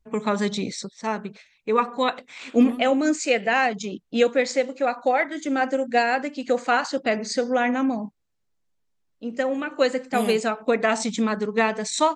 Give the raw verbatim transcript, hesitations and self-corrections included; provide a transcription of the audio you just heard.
por causa disso, sabe? Eu acordo, um, é uma ansiedade e eu percebo que eu acordo de madrugada, o que que eu faço? Eu pego o celular na mão. Então, uma coisa que É, talvez eu acordasse de madrugada só